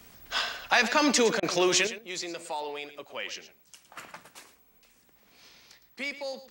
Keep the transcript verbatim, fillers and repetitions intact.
I have come to a conclusion using the following equation. People